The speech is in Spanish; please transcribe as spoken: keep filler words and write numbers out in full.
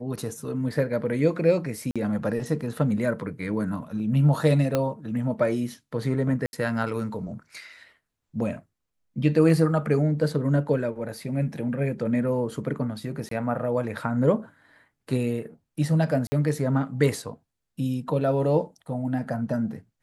Pucha, estuve muy cerca, pero yo creo que sí, ah, me parece que es familiar, porque bueno, el mismo género, el mismo país, posiblemente sean algo en común. Bueno, yo te voy a hacer una pregunta sobre una colaboración entre un reggaetonero súper conocido que se llama Rauw Alejandro, que hizo una canción que se llama Beso y colaboró con una cantante.